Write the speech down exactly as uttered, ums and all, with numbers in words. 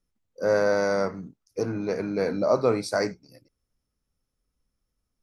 آم، اللي اللي- اللي قدر يساعدني يعني.